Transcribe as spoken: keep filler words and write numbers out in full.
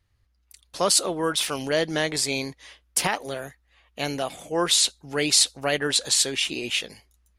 Plus awards from Red Magazine, Tatler, and the Horse Race Writers Association.